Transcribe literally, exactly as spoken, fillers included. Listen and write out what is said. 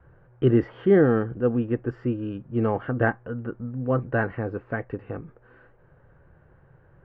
it is here that we get to see, you know, that what that has affected him.